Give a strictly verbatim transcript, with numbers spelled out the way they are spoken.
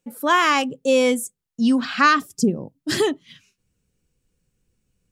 Flag is you have to.